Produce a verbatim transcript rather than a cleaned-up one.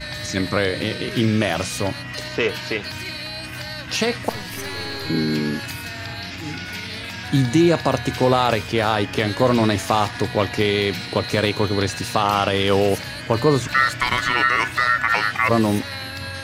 sempre immerso. Sì, sì. C'è qualche mh, idea particolare che hai che ancora non hai fatto, qualche, qualche record che vorresti fare o qualcosa su cui non